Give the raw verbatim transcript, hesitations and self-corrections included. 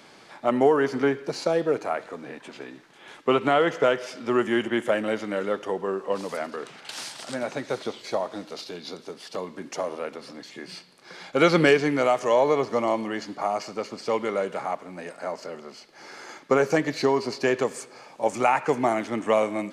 and more recently the cyber attack on the H S E. But it now expects the review to be finalised in early October or November. I mean, I think that's just shocking at this stage that it's still been trotted out as an excuse. It is amazing that after all that has gone on in the recent past, that this would still be allowed to happen in the health services. But I think it shows a state of, of lack of management rather than